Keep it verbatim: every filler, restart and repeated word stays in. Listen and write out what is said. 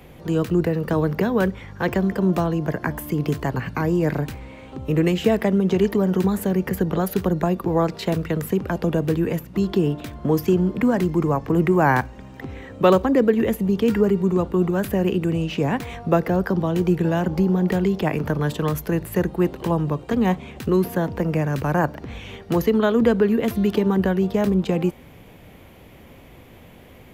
Leo Blue dan kawan-kawan akan kembali beraksi di tanah air. Indonesia akan menjadi tuan rumah seri ke sebelas Superbike World Championship atau W S B K musim dua ribu dua puluh dua. Balapan W S B K dua ribu dua puluh dua seri Indonesia bakal kembali digelar di Mandalika International Street Circuit, Lombok Tengah, Nusa Tenggara Barat. Musim lalu W S B K Mandalika menjadi